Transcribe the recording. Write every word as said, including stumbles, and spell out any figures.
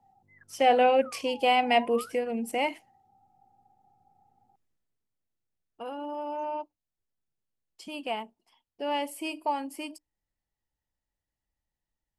चलो ठीक है, मैं पूछती हूँ तुमसे। अ, ठीक है। तो ऐसी कौन सी